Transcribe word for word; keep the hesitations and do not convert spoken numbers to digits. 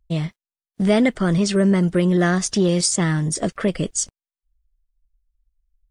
ear. Then upon his remembering last year's sounds of crickets,